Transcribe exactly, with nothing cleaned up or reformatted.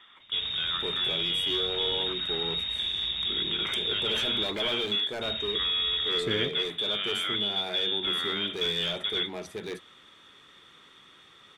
por tradición, por... Por ejemplo, hablaba del karate. Eh, sí. El karate es una evolución de artes marciales